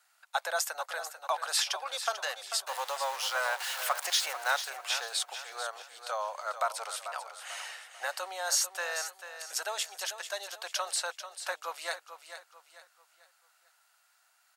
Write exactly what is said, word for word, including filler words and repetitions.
A teraz ten okres, ten okres, okres szczególnie pandemii, spowodował, że faktycznie na tym się skupiłem i to bardzo rozwinąłem. Natomiast zadałeś mi też pytanie dotyczące tego, w jak...